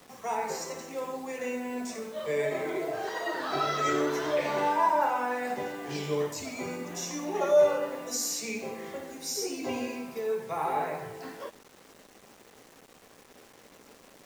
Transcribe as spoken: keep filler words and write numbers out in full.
Price that you're willing to pay. You cry, your teeth you hurt the sea when you see me go by.